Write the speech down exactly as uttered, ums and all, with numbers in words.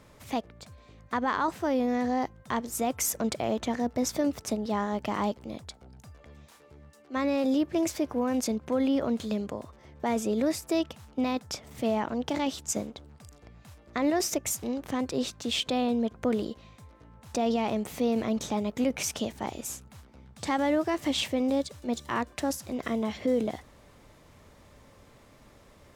Fakt. Aber auch für Jüngere ab sechs und Ältere bis fünfzehn Jahre geeignet. Meine Lieblingsfiguren sind Bully und Limbo, weil sie lustig, nett, fair und gerecht sind. Am lustigsten fand ich die Stellen mit Bully, der ja im Film ein kleiner Glückskäfer ist. Tabaluga verschwindet mit Arktos in einer Höhle.